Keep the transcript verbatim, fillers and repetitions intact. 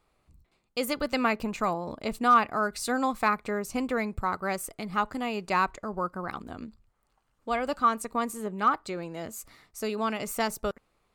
Is it within my control? If not, are external factors hindering progress, and how can I adapt or work around them? What are the consequences of not doing this? So you want to assess both